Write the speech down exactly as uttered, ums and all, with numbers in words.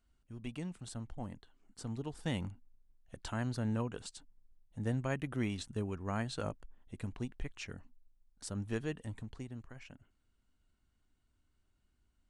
You will begin from some point, some little thing, at times unnoticed, and then by degrees there would rise up a complete picture, some vivid and complete impression.